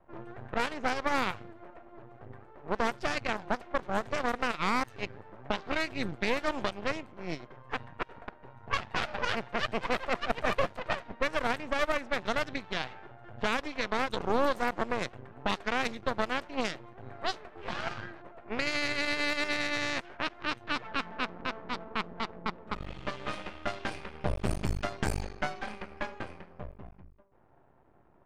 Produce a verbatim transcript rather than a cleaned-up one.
रानी साहिबा वो तो अच्छा है कि हम वक्त पर पहुंच गए, वरना आप एक बकरे की बेगम बन गई थी। वैसे रानी साहिबा इसमें गलत भी क्या है? शादी के बाद रोज आप हमें बकरा ही तो बनाती हैं।